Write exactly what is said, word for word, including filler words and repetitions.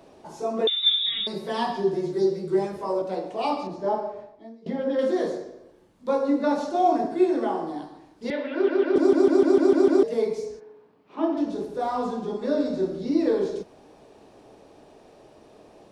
somebody manufactured these great grandfather type clocks and stuff, and here there's this. But you've got stone and creed around that. It takes hundreds of thousands or millions of years to